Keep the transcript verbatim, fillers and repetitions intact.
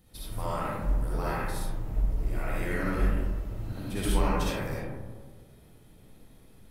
It's fine. Relax. Be out of here in a minute. I just want to check that.